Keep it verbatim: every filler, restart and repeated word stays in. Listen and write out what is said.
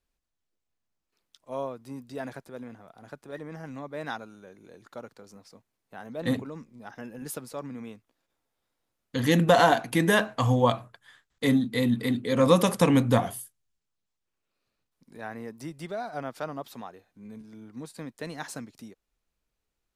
اه دي دي انا خدت بالي منها بقى، انا خدت بالي منها ان هو باين على الكاركترز نفسهم، يعني باين ان كلهم احنا لسه بنصور من يومين. غير بقى كده هو ال ال الايرادات اكتر من الضعف. يعني دي دي بقى انا فعلا ابصم عليها ان الموسم التاني احسن بكتير.